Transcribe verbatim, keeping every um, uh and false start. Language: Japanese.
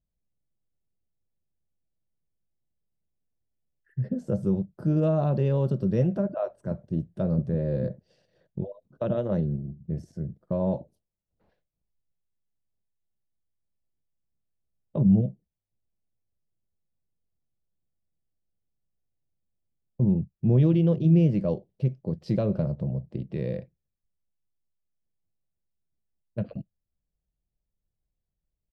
フルサス、僕はあれをちょっとレンタカー使って行ったので、わからないんですが、あもう、うん、最寄りのイメージが結構違うかなと思っていて、なんか、